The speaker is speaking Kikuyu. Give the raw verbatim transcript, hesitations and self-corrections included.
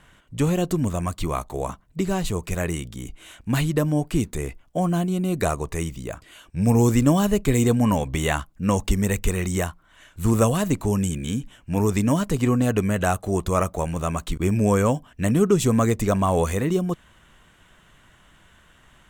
Njohera tu muthamaki wakwa, ndigacokera ringi. Mahinda mokite, ona niĩ nĩngagũteithia. Mũrũthi nĩwathekereire mũno mbĩa, no ũkĩmĩrekereria. Thutha wa thikũ nini, mũrũthi nĩwategirwo nĩ andũ mendaga kũũtwara kwa mũthamaki wĩ muoyo, na nĩ ũndũ ũcio magĩtiga mawohereria